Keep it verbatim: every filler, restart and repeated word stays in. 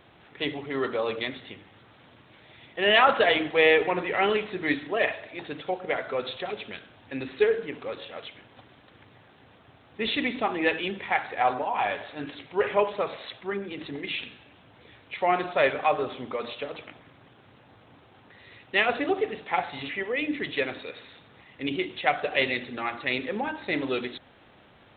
people who rebel against him. And in our day, where one of the only taboos left is to talk about God's judgment and the certainty of God's judgment, this should be something that impacts our lives and sp- helps us spring into mission, trying to save others from God's judgment. Now, as we look at this passage, if you're reading through Genesis and you hit chapter eighteen to nineteen, it might seem a little bit